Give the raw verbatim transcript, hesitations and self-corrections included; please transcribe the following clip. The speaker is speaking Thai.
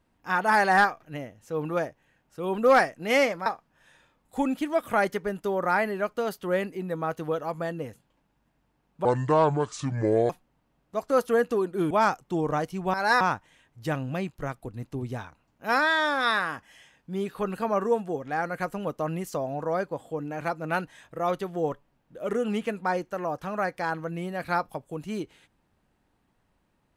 อ่าได้แล้วนี่ซูมด้วยซูมด้วยนี่มาคุณคิดว่าใครจะเป็นตัวร้ายใน Doctor Strange in the Multiverse of Madness วันด้าแม็กซิมอฟ Doctor Strange ตัวอื่นๆว่าตัวร้ายที่ว่ายังไม่ปรากฏในตัวอย่างอ่ามีคนเข้ามาร่วมโหวตแล้วนะครับทั้งหมดตอนนี้สองร้อยกว่าคนนะครับดังนั้นเราจะโหวตเรื่องนี้กันไปตลอดทั้งรายการวันนี้นะครับขอบคุณที่